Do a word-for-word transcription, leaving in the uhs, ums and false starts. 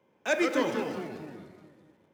Habitants,